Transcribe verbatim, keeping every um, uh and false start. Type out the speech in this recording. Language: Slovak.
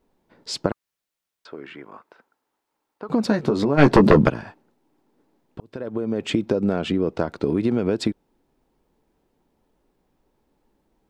Správať svoj život. Dokonca je to zlé, je to dobré. Potrebujeme čítať náš život takto. Uvidíme veci,